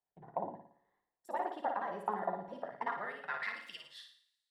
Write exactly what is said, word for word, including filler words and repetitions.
in our own. So why don't we keep our eyes on our own paper and not worry about how it feels?